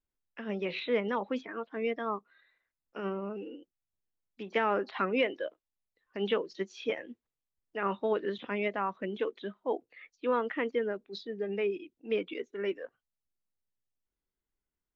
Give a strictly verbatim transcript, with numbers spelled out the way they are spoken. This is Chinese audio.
啊，也是诶，那我会想要穿越到嗯比较长远的很久之前，然后或者是穿越到很久之后，希望看见的不是人类灭绝之类的。